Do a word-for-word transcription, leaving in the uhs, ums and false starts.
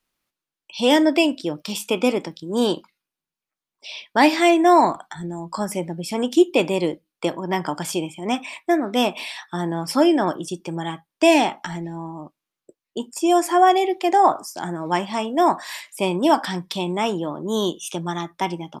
部屋の電気を消して出るときに、Wi-Fi の、あの、コンセントも一緒に切って出るって、おなんかおかしいですよね。なので、あの、そういうのをいじってもらって、あの、一応触れるけど、あの、Wi-Fi の線には関係ないようにしてもらったりだと